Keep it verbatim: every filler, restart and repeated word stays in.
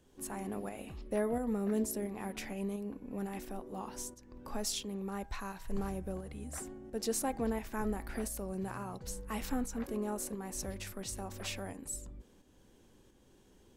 in a way. There were moments during our training when I felt lost, questioning my path and my abilities. But just like when I found that crystal in the Alps, I found something else in my search for self-assurance.